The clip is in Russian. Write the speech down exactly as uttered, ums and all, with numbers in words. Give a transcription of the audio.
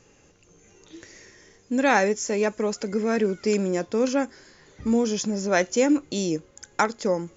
нравится я просто говорю ты меня тоже можешь называть тем и артем